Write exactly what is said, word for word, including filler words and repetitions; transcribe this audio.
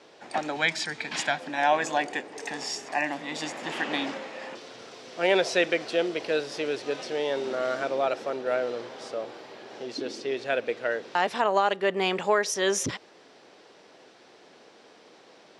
on the wake circuit and stuff, and I always liked it because, I don't know, it's just a different name. I'm going to say Big Jim because he was good to me and uh, had a lot of fun driving him, so he's just, he's had a big heart. I've had a lot of good named horses.